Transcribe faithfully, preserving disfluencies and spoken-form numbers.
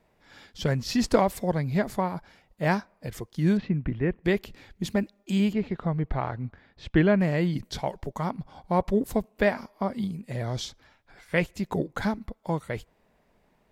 Så en sidste opfordring herfra er at få givet sin billet væk, hvis man ikke kan komme i parken. Spillerne er i et travlt program og har brug for hver og en af os. Rigtig god kamp og rigtig